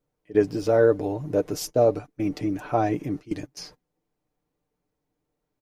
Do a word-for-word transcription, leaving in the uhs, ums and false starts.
It is desirable that the stub maintain high impedance.